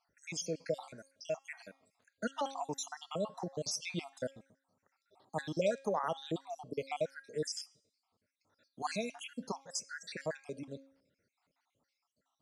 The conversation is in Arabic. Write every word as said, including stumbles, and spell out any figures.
ليس كان جائعا إنا أوصيناكم وصية أن لا تعبدوا بهذا الاسم وها أنتم اسم الكتاب